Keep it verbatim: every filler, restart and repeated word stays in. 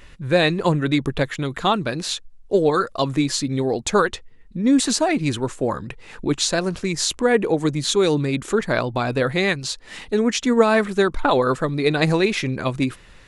Then, under the protection of convents, or of the seigneurial turret, new societies were formed, which silently spread over the soil made fertile by their hands, and which derived their power from the annihilation of the